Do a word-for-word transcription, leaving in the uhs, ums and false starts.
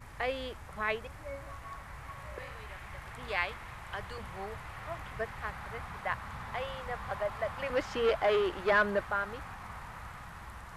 ꯑꯩ ꯈ꯭ꯋꯥꯏꯗꯒꯤ ꯑꯣꯏꯔꯝꯗꯕꯗꯤ ꯌꯥꯏ, ꯑꯗꯨꯕꯨ ꯍꯧꯈꯤꯕ ꯊꯥ ꯈꯔꯁꯤꯗ ꯑꯩꯅ ꯐꯒꯠꯂꯛꯂꯤꯕꯁꯤ ꯑꯩ ꯌꯥꯝꯅ ꯄꯥꯝꯃꯤ꯫